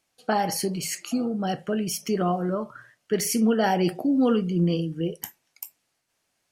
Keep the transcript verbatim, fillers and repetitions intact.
Sparso di schiuma e polistirolo per simulare i cumuli di neve.